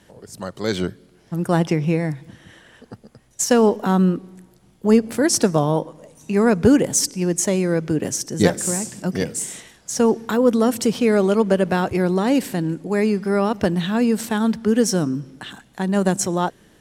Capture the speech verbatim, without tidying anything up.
Oh, it's my pleasure. I'm glad you're here. So, um, we first of all, you're a Buddhist. You would say you're a Buddhist. Is yes. that correct? Okay. Yes. So I would love to hear a little bit about your life and where you grew up and how you found Buddhism. I know that's a lot